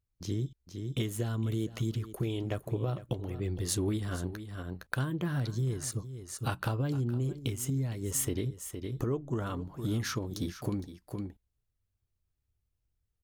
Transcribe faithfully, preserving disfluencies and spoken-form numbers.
ezamureetiire kwenda kuba omwebembezi w'ihanga kandi ahari ezo akaba aine ezi yayesere poroguramu y'enshonga ikumi.